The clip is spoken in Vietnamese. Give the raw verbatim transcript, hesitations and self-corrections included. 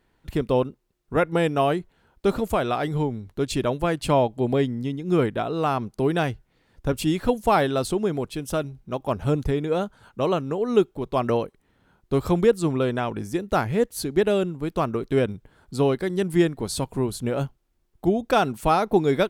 khiêm tốn. Redmayne nói, tôi không phải là anh hùng, tôi chỉ đóng vai trò của mình như những người đã làm tối nay. Thậm chí không phải là số mười một trên sân, nó còn hơn thế nữa, đó là nỗ lực của toàn đội. Tôi không biết dùng lời nào để diễn tả hết sự biết ơn với toàn đội tuyển, rồi các nhân viên của Socceroos nữa. Cú cản phá của người gác